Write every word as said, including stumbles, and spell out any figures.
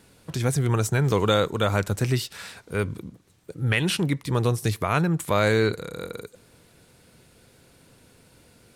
ich weiß nicht, wie man das nennen soll, oder, oder halt tatsächlich äh, Menschen gibt, die man sonst nicht wahrnimmt, weil äh,